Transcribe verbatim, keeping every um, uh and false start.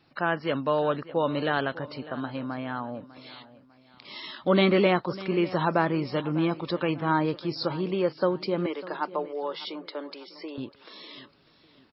kazi ambao walikuwa wamelala katika mahema yao. Unaendelea kusikiliza habari za dunia kutoka idhaa ya Kiswahili ya Sauti ya Amerika hapa Washington D C.